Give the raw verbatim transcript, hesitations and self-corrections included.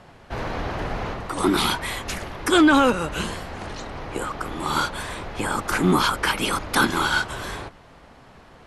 このこのよくもよくも測りおったな。